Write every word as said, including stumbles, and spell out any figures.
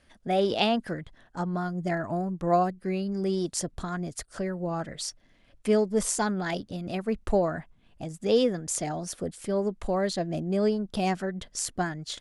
lay anchored among their own broad green leaves upon its clear waters, filled with sunlight in every pore, as they themselves would fill the pores of a million-cavered sponge.